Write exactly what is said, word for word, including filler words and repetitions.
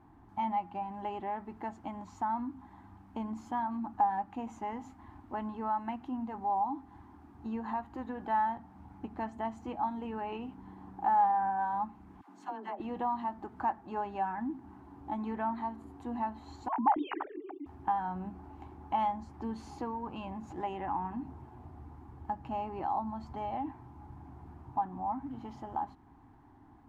and again later, because in some in some uh, cases when you are making the wall, you have to do that because that's the only way, uh, so that you don't have to cut your yarn and you don't have to have so um, and to sew in later on. Okay, we're almost there. One more. This is the last.